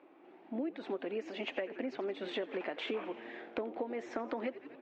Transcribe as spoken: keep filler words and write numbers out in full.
muitos motoristas, a gente pega principalmente os de aplicativo, estão começando, estão